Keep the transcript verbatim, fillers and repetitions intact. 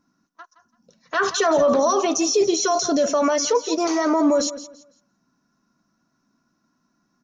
Artyom Rebrov est issu du centre de formation du Dynamo Moscou.